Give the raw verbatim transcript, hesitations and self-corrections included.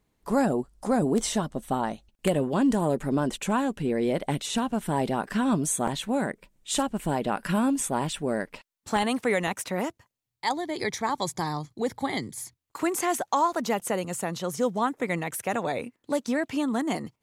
Grow, grow with Shopify. Get a one dollar per month trial period at shopify.com slash work. Shopify.com slash work. Planning for your next trip? Elevate your travel style with Quince. Quince has all the jet-setting essentials you'll want for your next getaway, like European linen,